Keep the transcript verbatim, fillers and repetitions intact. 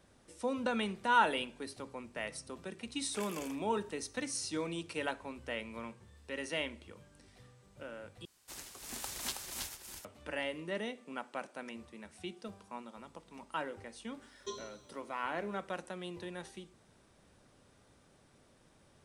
Fondamentale in questo contesto perché ci sono molte espressioni che la contengono. Per esempio, eh, prendere un appartamento in affitto, prendere un appartement à location, eh, trovare un appartamento in affitto,